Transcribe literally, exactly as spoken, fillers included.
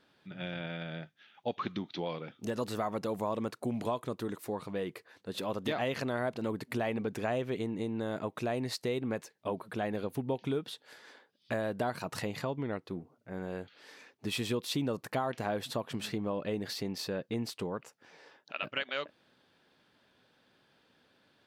uh, opgedoekt worden. Ja, dat is waar we het over hadden met Koen Brak natuurlijk vorige week. Dat je altijd de ja. eigenaar hebt en ook de kleine bedrijven in, in uh, ook kleine steden met ook kleinere voetbalclubs. Uh, daar gaat geen geld meer naartoe. Uh, dus je zult zien dat het kaartenhuis straks misschien wel enigszins uh, instort. Ja, dat brengt mij ook